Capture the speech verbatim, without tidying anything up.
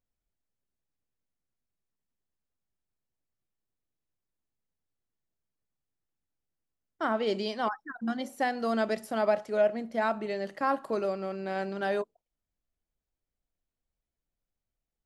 Ah, vedi, no, io non essendo una persona particolarmente abile nel calcolo, non, non avevo...